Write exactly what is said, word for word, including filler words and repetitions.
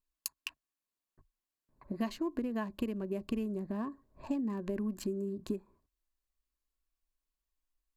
Gacumbĩrĩ ga kĩrĩma gĩa Kĩrĩnyaga hena therũji nyingĩ.